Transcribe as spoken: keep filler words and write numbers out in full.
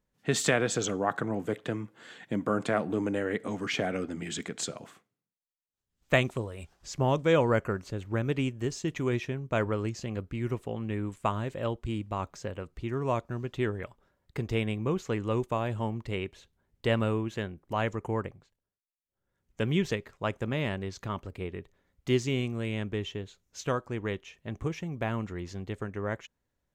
His status as a rock and roll victim and burnt-out luminary overshadow the music itself. Thankfully, Smog Veil Records has remedied this situation by releasing a beautiful new five L P box set of Peter Lochner material, containing mostly lo-fi home tapes, demos, and live recordings. The music, like the man, is complicated, dizzyingly ambitious, starkly rich, and pushing boundaries in different directions.